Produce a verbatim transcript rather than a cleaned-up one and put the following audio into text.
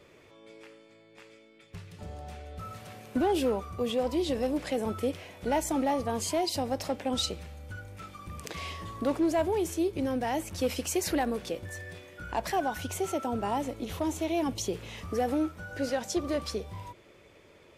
Bonjour, aujourd'hui je vais vous présenter l'assemblage d'un siège sur votre plancher. Donc nous avons ici une embase qui est fixée sous la moquette. Après avoir fixé cette embase, il faut insérer un pied. Nous avons plusieurs types de pieds.